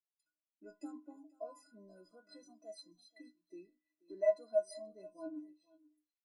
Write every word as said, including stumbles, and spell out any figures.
Le tympan offre une représentation sculptée de l'adoration des rois mages.